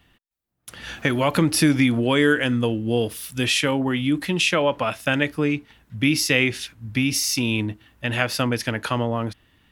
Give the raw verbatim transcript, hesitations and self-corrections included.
Hey, welcome to The Warrior and the Wolf, the show where you can show up authentically, be safe, be seen, and have somebody that's going to come along